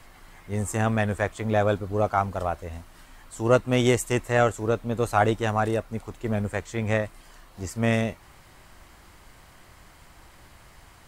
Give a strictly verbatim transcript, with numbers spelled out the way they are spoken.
जिनसे हम manufacturing level पे पूरा काम करवाते हैं। सूरत में ये स्थित है और सूरत में तो साड़ी की हमारी अपनी खुद की मैन्युफैक्चरिंग है, जिसमें